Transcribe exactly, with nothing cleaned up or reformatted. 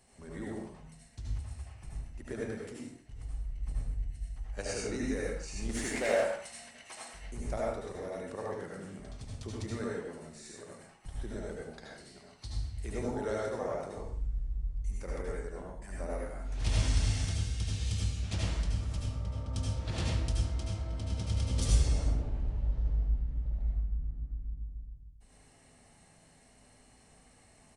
Mario, dipende da chi. Essere leader significa intanto trovare il proprio cammino. Tutti noi abbiamo una missione, tutti noi abbiamo un cammino. E dopo che l'hai trovato, intraprenderlo e andare avanti.